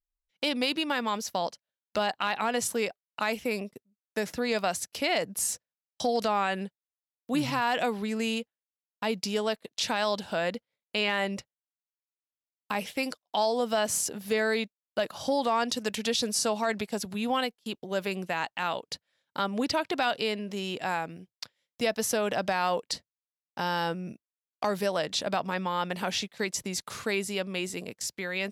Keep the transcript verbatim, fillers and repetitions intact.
It may be my mom's fault, but I honestly, I think the three of us kids hold on. We mm-hmm. had a really idyllic childhood, and I think all of us very like hold on to the tradition so hard because we want to keep living that out. Um, we talked about in the um, the episode about um, our village, about my mom and how she creates these crazy, amazing experiences